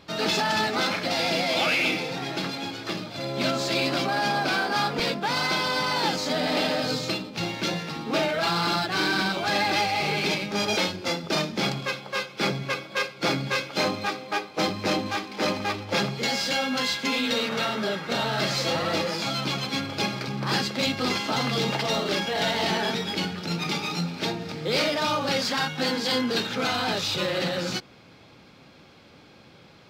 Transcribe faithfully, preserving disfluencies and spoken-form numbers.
The time of day, you'll see the world on omnibuses. We're on our way. There's so much feeling on the buses as people fumble for the fare. It always happens in the crushes.